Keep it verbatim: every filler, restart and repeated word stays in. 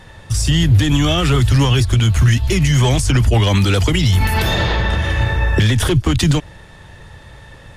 Si des nuages avec toujours un risque de pluie et du vent, c'est le programme de l'après-midi. Les très petites